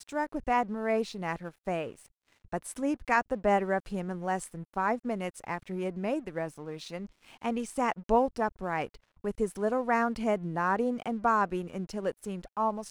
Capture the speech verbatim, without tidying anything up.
struck with admiration at her face. But sleep got the better of him in less than five minutes after he had made the resolution, and he sat bolt upright, with his little round head nodding and bobbing until it seemed almost